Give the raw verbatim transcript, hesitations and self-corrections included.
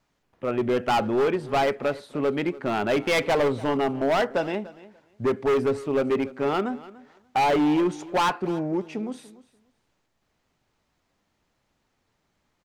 para Libertadores, vai para Sul-Americana. Aí tem aquela zona morta, né? Depois da Sul-Americana. Aí os quatro últimos